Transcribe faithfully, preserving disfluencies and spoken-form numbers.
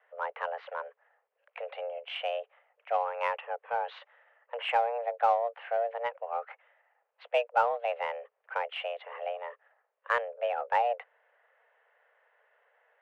my talisman," continued she, drawing out her purse, and showing the gold through the network. "Speak boldly, then," cried she to Helena, "and be obeyed."